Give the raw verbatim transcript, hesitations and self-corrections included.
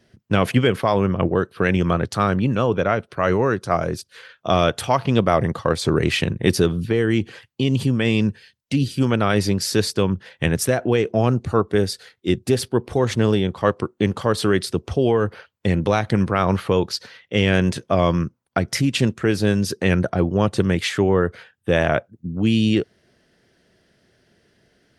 Now, if you've been following my work for any amount of time, you know that I've prioritized uh, talking about incarceration. It's a very inhumane, dehumanizing system, and it's that way on purpose. It disproportionately incar- incarcerates the poor and Black and brown folks. And um, I teach in prisons, and I want to make sure that we